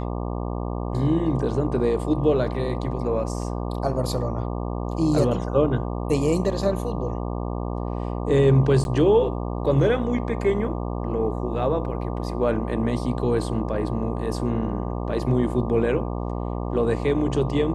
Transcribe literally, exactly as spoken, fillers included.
Mm, interesante. ¿De fútbol a qué equipos le vas? Al Barcelona. ¿Y Al Barcelona. ¿Te llega a interesar el fútbol? Eh, pues yo, cuando era muy pequeño, lo jugaba porque pues igual en México es un país muy, es un país muy futbolero. Lo dejé mucho tiempo.